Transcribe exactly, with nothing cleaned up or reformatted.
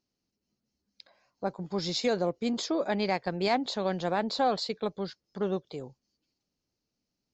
La composició del pinso anirà canviant segons avance el cicle productiu.